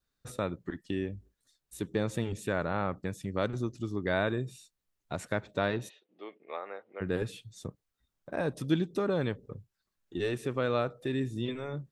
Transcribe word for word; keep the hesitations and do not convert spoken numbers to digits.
engraçado, porque você pensa em Ceará, pensa em vários outros lugares, as capitais do lá, né, Nordeste, são, é tudo litorâneo, pô. E aí você vai lá, Teresina.